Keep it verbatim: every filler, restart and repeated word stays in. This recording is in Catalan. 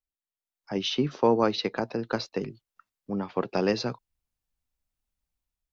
Així fou aixecat el castell, una fortalesa consolidada.